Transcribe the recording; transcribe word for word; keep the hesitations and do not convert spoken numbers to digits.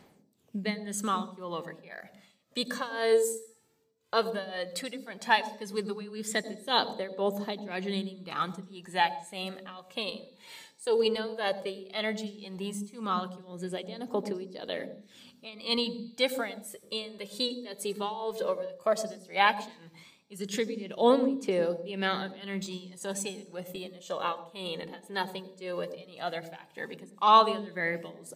than this molecule over here because of the two different types, because with the way we've set this up, they're both hydrogenating down to the exact same alkane. So we know that the energy in these two molecules is identical to each other. And any difference in the heat that's evolved over the course of this reaction is attributed only to the amount of energy associated with the initial alkane. It has nothing to do with any other factor because all the other variables